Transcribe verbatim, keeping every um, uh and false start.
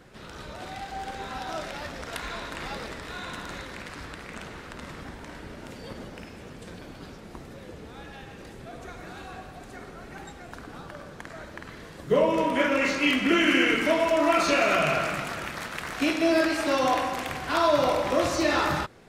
Gold medalist in blue for Russia. 金メダリスト、青、ロシア。